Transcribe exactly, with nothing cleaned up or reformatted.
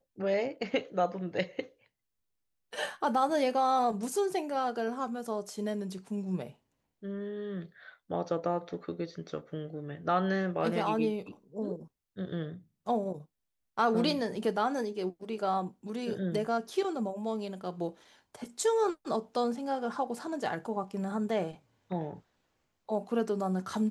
왜? 나던데. 아, 나는 얘가 무슨 생각을 하면서 지냈는지 궁금해. 음, 맞아. 나도 그게 진짜 궁금해. 나는 이게 만약에 이게, 아니, 응? 어, 응, 응. 어. 어. 아, 난, 우리는, 이게 나는 이게 우리가, 응, 우리, 응. 내가 키우는 멍멍이니까 뭐, 대충은 어떤 생각을 하고 사는지 알 것 같기는 한데, 어. 어, 그래도 나는